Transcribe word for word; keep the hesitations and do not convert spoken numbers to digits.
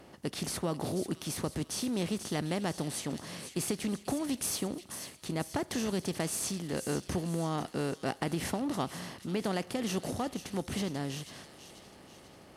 qu'il soit gros ou qu'il soit petit, mérite la même attention. Et c'est une conviction qui n'a pas toujours été facile pour moi à défendre, mais dans laquelle je crois depuis mon plus jeune âge.